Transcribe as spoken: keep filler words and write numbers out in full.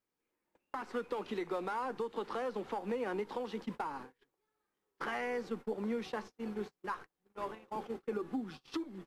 Passe le temps qu'il est gomma, d'autres treize ont formé un étrange équipage. Treize pour mieux chasser le snark, il aurait rencontré le bouge, joum,